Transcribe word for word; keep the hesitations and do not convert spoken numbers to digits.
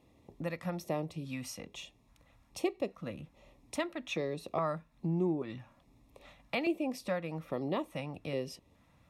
that it comes down to usage. Typically, temperatures are null. Anything starting from nothing is